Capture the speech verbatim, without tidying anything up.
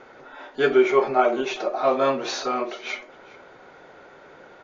e do jornalista Alan dos Santos.